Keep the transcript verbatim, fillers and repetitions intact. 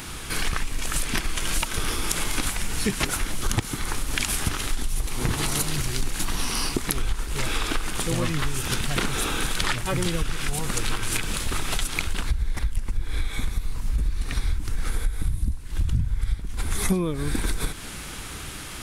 Sitten. So what do you do with the Texas? How do we don't get more of it? Hello.